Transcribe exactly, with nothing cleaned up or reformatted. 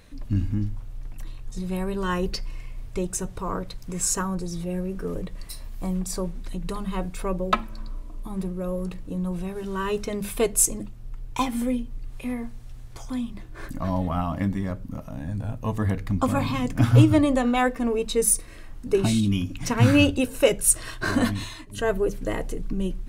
Mm-hmm. It's very light, takes apart. The sound is very good, and so I don't have trouble on the road. You know, very light and fits in every airplane. Oh wow! In the uh, in the overhead compartment. Overhead, even in the American, which is the tiny, tiny, it fits. Right. Travel with that, it make